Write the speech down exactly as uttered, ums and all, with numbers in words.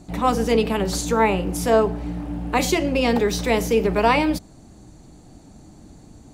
causes any kind of strain. So I shouldn't be under stress either, but I am